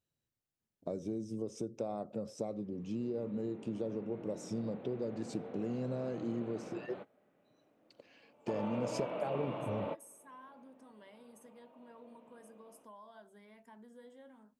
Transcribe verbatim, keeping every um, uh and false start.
Às vezes você está cansado do dia, meio que já jogou para cima toda a disciplina e você termina se acalentando. Cansado também, você quer comer alguma coisa gostosa e acaba exagerando.